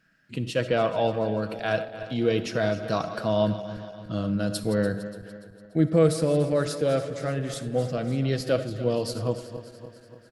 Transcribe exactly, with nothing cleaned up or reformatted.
You can check out all of our work at U A trav dot com. Um, that's where we post all of our stuff. We're trying to do some multimedia stuff as well. So hopefully